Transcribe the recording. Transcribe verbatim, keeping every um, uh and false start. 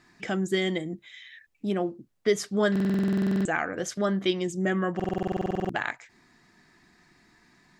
comes in and, you know, this one out or this one thing is memorable back.